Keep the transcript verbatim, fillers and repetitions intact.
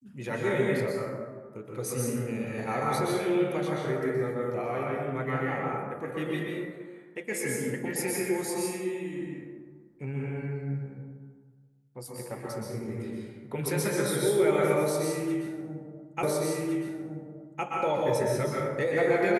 Já ganhei, sabe? Então, tipo assim, é raro você ver um faixa preta indo lutar e não vai ganhar nada. É porque meio que. É que assim, é como se ele fosse um. Posso explicar para você entender? É como se essa pessoa ela fosse, tipo, a top, assim, sabe? É, na verdade,